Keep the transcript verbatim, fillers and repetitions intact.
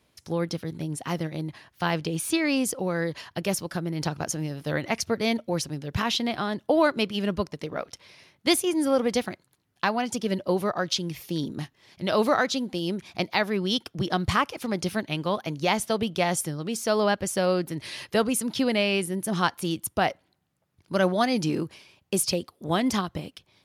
explore different things either in five-day series, or a guest will come in and talk about something that they're an expert in or something they're passionate on, or maybe even a book that they wrote. This season's a little bit different. I wanted to give an overarching theme, an overarching theme, and every week we unpack it from a different angle. And yes, there'll be guests and there'll be solo episodes and there'll be some Q and A's and some hot seats. But what I want to do is take one topic